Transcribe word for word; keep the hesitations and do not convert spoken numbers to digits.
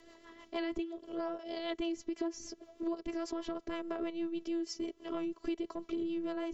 And I think and I think it's because work takes up so much of time, but when you reduce it or you quit it completely, you realize